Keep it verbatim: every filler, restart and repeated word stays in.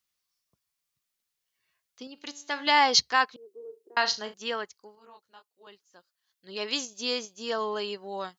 Ты не представляешь, как мне было страшно делать кувырок на кольцах, но я везде сделала его.